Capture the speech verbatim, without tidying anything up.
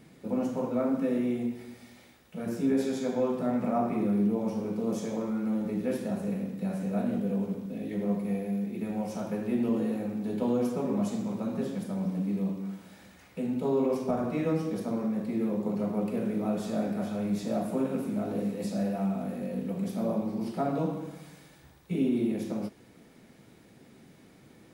Te pones por delante y recibes ese gol tan rápido y luego sobre todo ese gol en el noventa y tres te hace, te hace daño, pero bueno, eh, yo creo que iremos aprendiendo de, de todo esto. Lo más importante es que estamos metidos en todos los partidos, que estamos metidos contra cualquier rival, sea en casa y sea fuera. Al final eh, esa era eh, lo que estábamos buscando y estamos